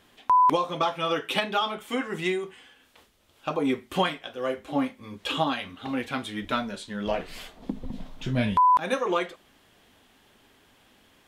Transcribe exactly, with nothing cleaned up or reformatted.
Welcome back to another Ken Domik food review. How about you point at the right point in time? How many times have you done this in your life? Too many. I never liked